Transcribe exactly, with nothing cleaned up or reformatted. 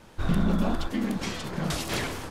You will not be able to come.